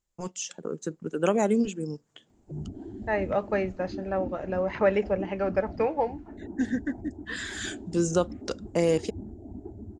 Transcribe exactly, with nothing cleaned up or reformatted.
بيموتش هت بت بتضربي عليه ومش بيموت. طيب آه كويس ده عشان لو لو ولّيت والّا حاجة وضربتهم. بالضبط. آآ في